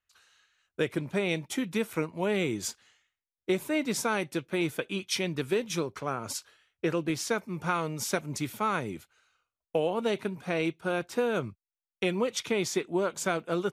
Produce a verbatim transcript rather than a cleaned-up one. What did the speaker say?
They can pay in two different ways. If they decide to pay for each individual class, it'll be seven pounds seventy-five, or they can pay per term, in which case it works out a little